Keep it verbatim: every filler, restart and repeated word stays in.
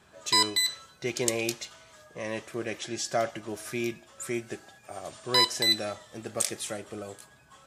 to take an eight, and it would actually start to go feed feed the uh, bricks in the in the buckets right below.